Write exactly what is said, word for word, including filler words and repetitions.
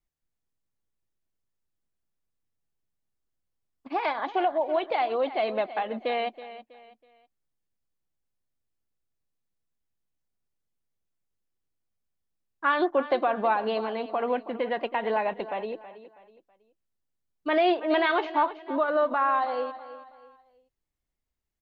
হ্যাঁ, আসলে ও- ওইটাই ওইটাই ব্যাপার যে আর্ন করতে পারবো আগে, মানে পরবর্তীতে যাতে কাজে লাগাতে পারি। মানে এই- মানে আমার শখ বলো বা